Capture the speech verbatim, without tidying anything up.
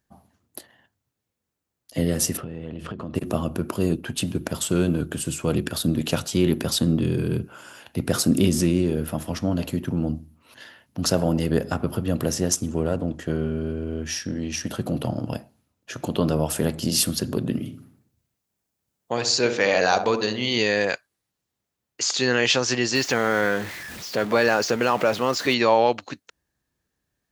Elle est assez, fré- elle est fréquentée par à peu près tout type de personnes, que ce soit les personnes de quartier, les personnes de, les personnes aisées. euh, Enfin, franchement, on accueille tout le monde. Donc ça va, on est à peu près bien placé à ce niveau-là. Donc euh, je suis, je suis très content en vrai. Je suis content d'avoir fait l'acquisition de cette boîte de nuit. Ouais, ça fait la boîte de nuit. Euh, si tu es dans les Champs-Élysées, c'est un, c'est un bel, c'est un bel emplacement. En tout cas, il doit y avoir beaucoup de